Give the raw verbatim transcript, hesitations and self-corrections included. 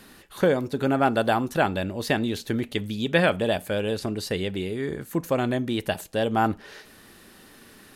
Skönt att kunna vända den trenden, och sen just hur mycket vi behövde det, för som du säger, vi är ju fortfarande en bit efter, men